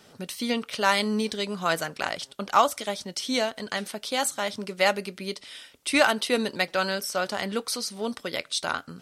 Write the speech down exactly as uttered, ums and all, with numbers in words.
mit vielen kleinen, niedrigen Häusern gleicht. Und ausgerechnet hier, in einem verkehrsreichen Gewerbegebiet, Tür an Tür mit McDonald's, sollte ein Luxus-Wohnprojekt starten.